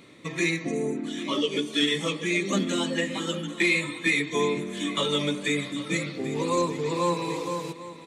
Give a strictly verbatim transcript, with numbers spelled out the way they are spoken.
Habibu, Alamati Habib, Bandale, Alamati Habibu, Alamati Habibu.